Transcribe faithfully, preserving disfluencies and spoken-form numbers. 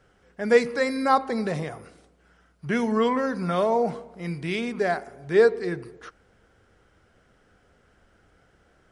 and they say nothing to him. Do rulers know indeed that this is true?